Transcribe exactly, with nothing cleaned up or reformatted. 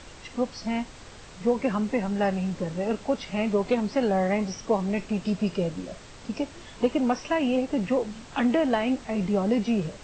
Groups हैं जो कि हम पे हमला नहीं कर रहे और कुछ हैं जो कि हमसे लड़ रहे हैं, जिसको हमने टीटीपी कह दिया, ठीक है। लेकिन मसला ये है कि जो अंडरलाइंग आइडियोलॉजी है